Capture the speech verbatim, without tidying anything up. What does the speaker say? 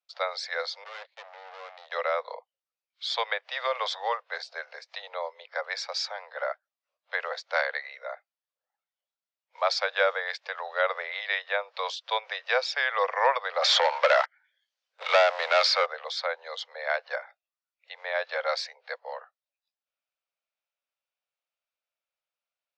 circunstancias no he gemido ni llorado. Sometido a los golpes del destino, mi cabeza sangra, pero está erguida. Más allá de este lugar de ira y llantos, donde yace el horror de la sombra, la amenaza de los años me halla, y me hallará sin temor.